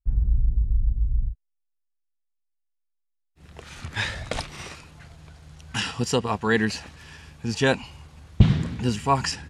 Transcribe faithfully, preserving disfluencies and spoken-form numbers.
What's up, operators? This is Jet. This is Fox.